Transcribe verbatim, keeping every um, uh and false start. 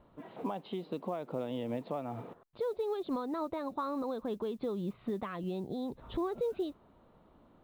卖七十块可能也没赚啊。究竟为什么闹蛋荒？农委会归咎于四大原因，除了近期